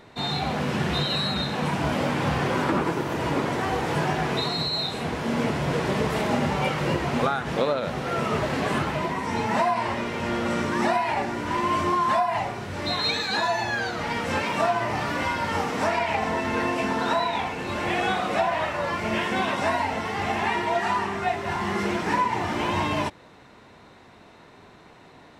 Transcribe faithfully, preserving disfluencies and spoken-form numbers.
Olá. Olá.